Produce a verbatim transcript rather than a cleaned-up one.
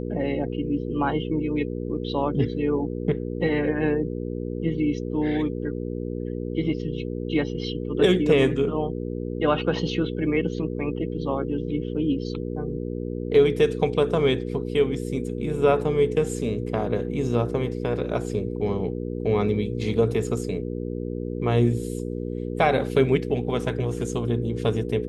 é, aqueles mais de mil episódios, eu é, desisto, desisto de, de assistir tudo aquilo. Eu entendo. Então, eu acho que eu assisti os primeiros cinquenta episódios e foi isso, né? Eu entendo completamente, porque eu me sinto exatamente assim, cara. Exatamente, cara, assim, com, com um anime gigantesco assim. Mas, cara, foi muito bom conversar com você sobre anime. Fazia tempo